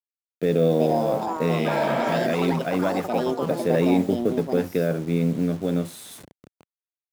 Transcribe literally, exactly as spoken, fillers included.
pero eh, hay, hay varias cosas por hacer ahí. En Cusco te puedes quedar bien unos buenos